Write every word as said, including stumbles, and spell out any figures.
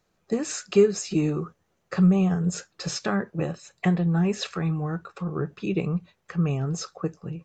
This gives you commands to start with and a nice framework for repeating commands quickly.